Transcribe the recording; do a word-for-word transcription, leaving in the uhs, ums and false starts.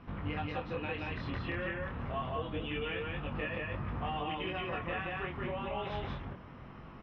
You have, you have something nice and secure, uh, holding you in, okay? Uh, we do have our gas brake throttles.